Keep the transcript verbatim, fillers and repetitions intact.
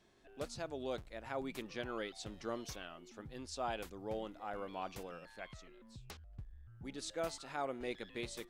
Let's have a look at how we can generate some drum sounds from inside of the Roland I R A modular effects units. We discussed how to make a basic